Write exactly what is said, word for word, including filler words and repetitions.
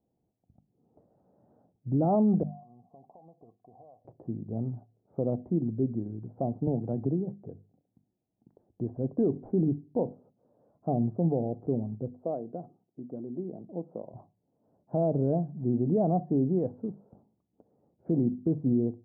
Bland dem som kommit upp till högtiden för att tillbe Gud fanns några greker. De sökte upp Filippos, han som var från Betsaida i Galileen, och sa: Herre, vi vill gärna se Jesus. Filippus gick